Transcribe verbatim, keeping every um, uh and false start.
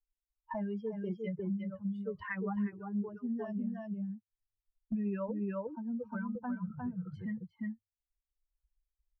还有一些姐姐姐姐他们有台湾台湾我现在现在连旅游旅游好像都好像办了办了签签。